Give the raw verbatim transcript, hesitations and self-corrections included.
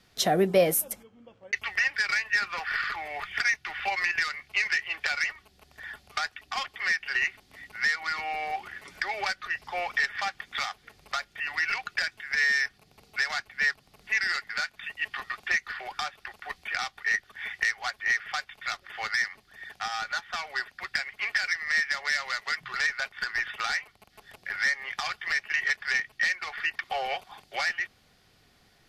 Cherry Best. It will be in the ranges of three to four million in the interim, but ultimately they will do what we call a fat trap. But we looked at the the what the period that it would take for us to put up a, a what a fat trap for them. Uh, that's how we've put an interim measure where we are going to lay that service line, and then ultimately at the end of it all, while it